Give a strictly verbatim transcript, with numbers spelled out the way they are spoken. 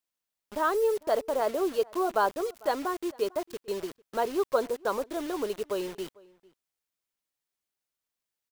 ధాన్యం సరఫరాలో ఎక్కువ భాగం సంభాజీ చేత చిక్కింది మరియు కొంత సముద్రంలో మునిగిపోయింది.